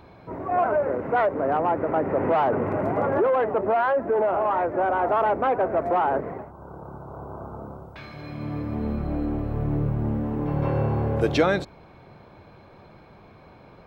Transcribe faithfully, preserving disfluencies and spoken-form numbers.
Certainly, I like to make surprises. You were surprised or not? Oh, I said I thought I'd make a surprise. The Giants